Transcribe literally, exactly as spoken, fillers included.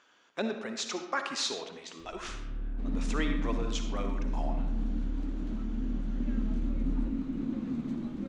Then the prince took back his sword and his loaf, and the three brothers rode on.